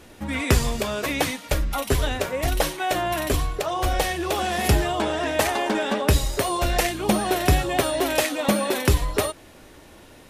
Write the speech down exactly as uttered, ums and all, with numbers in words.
فيه مريض ابغى يمك ويل ويل ويل ويل ويل ويل ويل